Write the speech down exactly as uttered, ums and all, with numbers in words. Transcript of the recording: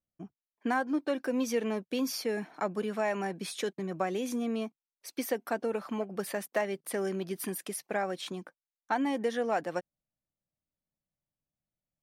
На одну только мизерную пенсию, обуреваемая бесчетными болезнями, список которых мог бы составить целый медицинский справочник, она и дожила до